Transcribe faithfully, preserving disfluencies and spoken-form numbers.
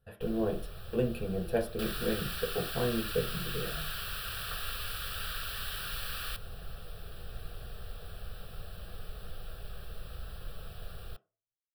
left and right, blinking and testing its wings before finally taking to the air.